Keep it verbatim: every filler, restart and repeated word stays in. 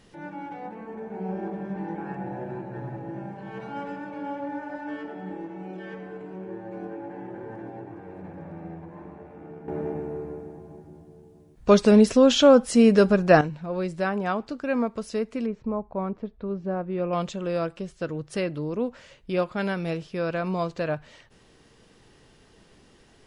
Poštovani slušaoci, dobar dan. Ovo izdanje Autograma posvetili smo koncertu za violončelo i orkestar u C-duru Johana Melchiora Moltera.